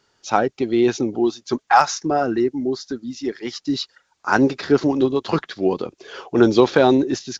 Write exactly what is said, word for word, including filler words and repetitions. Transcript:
Zeit gewesen, wo sie zum ersten Mal erleben musste, wie sie richtig angegriffen und unterdrückt wurde. Und insofern ist es